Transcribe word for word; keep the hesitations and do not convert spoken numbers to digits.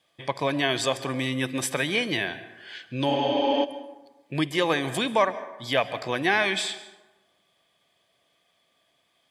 поклоняюсь, завтра у меня нет настроения, но мы делаем выбор, я поклоняюсь,